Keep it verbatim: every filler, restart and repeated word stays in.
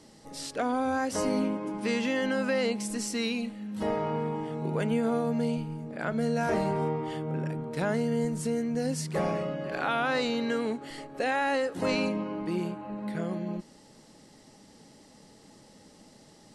Star I see, vision of ecstasy. But when you hold me, I'm alive. We're like diamonds in the sky. I knew that we'd become